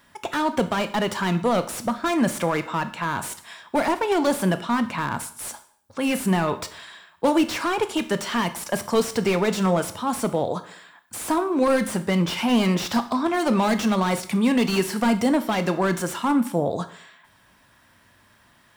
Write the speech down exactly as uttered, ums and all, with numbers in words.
Check out the Bite at a Time Books Behind the Story podcast, wherever you listen to podcasts. Please note, while we try to keep the text as close to the original as possible, some words have been changed to honor the marginalized communities who've identified the words as harmful.